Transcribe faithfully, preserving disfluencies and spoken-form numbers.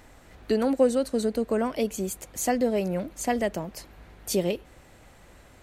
De nombreux autres autocollants existent: salle de réunion, salle d'attente, tirez.